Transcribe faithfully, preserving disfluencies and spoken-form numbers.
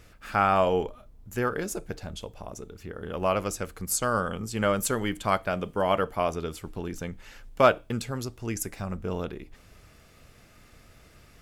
how there is a potential positive here. A lot of us have concerns, you know, and certainly we've talked on the broader positives for policing, but in terms of police accountability,